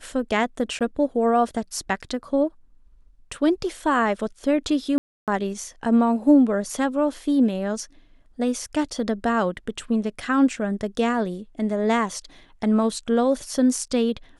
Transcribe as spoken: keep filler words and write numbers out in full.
forget the triple horror of that spectacle? Twenty-five or thirty human bodies, among whom were several females, lay scattered about between the counter and the galley in the last and most loathsome state